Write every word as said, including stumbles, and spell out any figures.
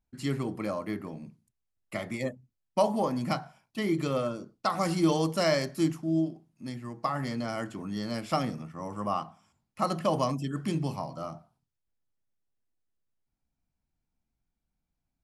接受不了这种改编。包括你看这个《大话西游》在最初那时候八十年代还是九十年代上映的时候，是吧？它的票房其实并不好的。